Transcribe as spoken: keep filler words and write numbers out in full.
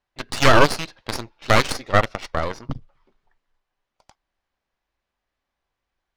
ein Tier aussieht, dessen Fleisch sie gerade verspeisen.